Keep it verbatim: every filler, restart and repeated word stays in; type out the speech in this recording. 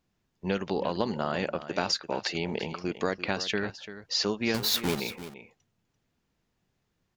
Notable alumni of the basketball team include broadcaster Sylvia Sweeney.